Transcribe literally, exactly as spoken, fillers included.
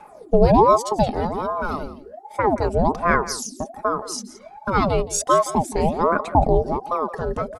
The wedding was to be early away, from Government House, of course, and I need scarcely say how much we all hope you will come back